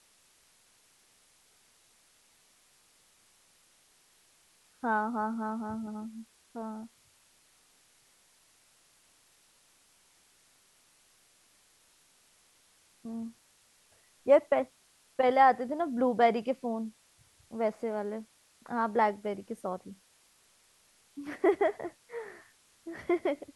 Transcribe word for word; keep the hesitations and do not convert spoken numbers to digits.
हाँ हाँ हाँ हाँ हाँ हाँ। हम्म। यार पह, पहले आते थे ना ब्लूबेरी के फोन, वैसे वाले। हाँ ब्लैकबेरी के, सॉरी।